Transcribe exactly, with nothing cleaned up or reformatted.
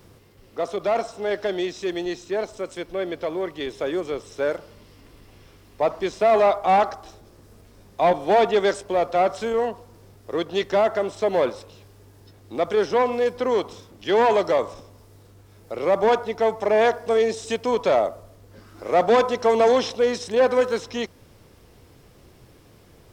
Государственная комиссия Министерства цветной металлургии Союза СССР подписала акт о вводе в эксплуатацию рудника «Комсомольский». Напряженный труд геологов, работников проектного института, работников научно-исследовательских